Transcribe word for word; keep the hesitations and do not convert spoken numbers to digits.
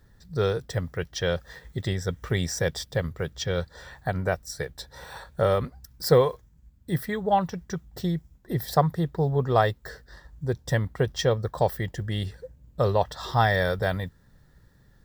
the temperature. It is a preset temperature, and that's it. Um, so if you wanted to keep, if some people would like the temperature of the coffee to be a lot higher than it